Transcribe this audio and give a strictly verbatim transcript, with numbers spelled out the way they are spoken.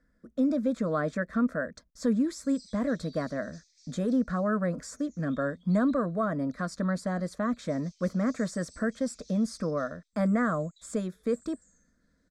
Individualize your comfort so you sleep better together. J D Power ranks Sleep Number number one in customer satisfaction with mattresses purchased in-store. And now, save fifty percent